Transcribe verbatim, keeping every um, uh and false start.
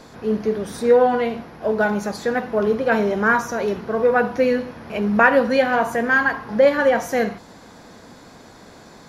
instituciones, organizaciones políticas y de masa y el propio partido en varios días a la semana deja de hacer